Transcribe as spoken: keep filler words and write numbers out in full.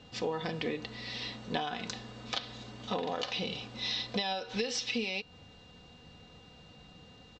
four hundred nine O R P. Now this pH